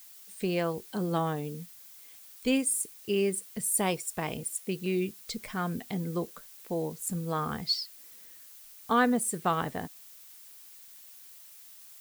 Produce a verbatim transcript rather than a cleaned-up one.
feel alone. This is a safe space for you to come and look for some light. I'm a survivor.